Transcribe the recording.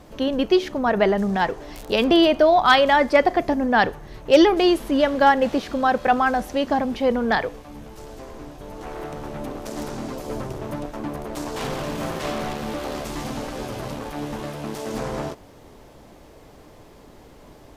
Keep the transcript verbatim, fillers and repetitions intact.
కి నితీష్ కుమార్ వెళ్లనున్నారు. ఎన్డీఏతో ఆయన జతకట్టనున్నారు. ఎల్లుండి సీఎంగా నితీష్ కుమార్ ప్రమాణ స్వీకారం చేయనున్నారు.